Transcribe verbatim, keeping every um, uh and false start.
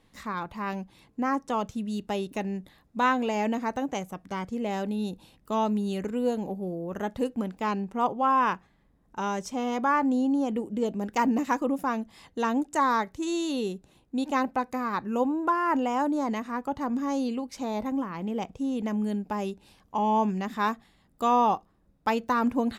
ข่าวทางหน้าจอทีวีไปกันบ้างแล้วนะคะตั้งแต่สัปดาห์ที่แล้วนี่ก็มีเรื่องโอ้โหระทึกเหมือนกันเพราะว่าเอ่อแชร์บ้านนี้เนี่ยดุเดือดเหมือนกันนะคะคุณผู้ฟังหลังจากที่มีการประกาศล้มบ้านแล้วเนี่ยนะคะก็ทำให้ลูกแชร์ทั้งหลายนี่แหละที่นำเงินไปออมนะคะก็ไปตามทวงถ